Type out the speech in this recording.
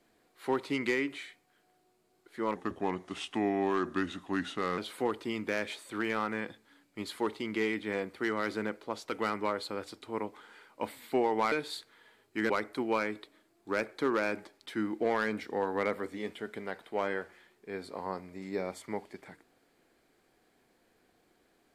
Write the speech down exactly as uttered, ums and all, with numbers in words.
fourteen gauge. If you want to pick one at the store, it basically says fourteen dash three on it. Means fourteen gauge and three wires in it plus the ground wire, so that's a total of four wires. You're going white to white, red to red to orange, or whatever the interconnect wire is on the uh, smoke detector.